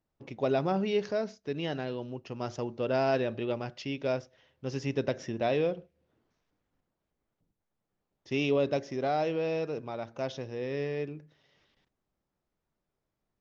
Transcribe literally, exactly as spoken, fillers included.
que con las más viejas tenían algo mucho más autoral, eran películas más chicas. No sé si viste Taxi Driver. Sí, igual Taxi Driver, Malas calles de él.